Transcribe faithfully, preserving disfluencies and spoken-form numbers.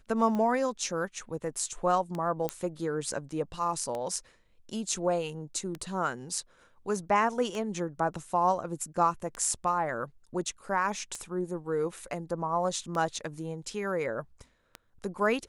The memorial church, with its twelve marble figures of the apostles, each weighing two tons, was badly injured by the fall of its Gothic spire, which crashed through the roof and demolished much of the interior. The great